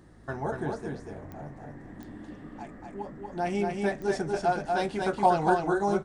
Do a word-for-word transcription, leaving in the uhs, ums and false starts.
workers, workers there. there. I, I, well, Naheem, th- listen, listen uh, thank you for calling. We're, we're going